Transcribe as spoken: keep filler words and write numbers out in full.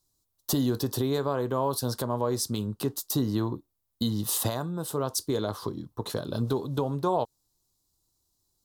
tio till tre varje dag och sen ska man vara i sminket tio i fem för att spela sju på kvällen. De, de dagar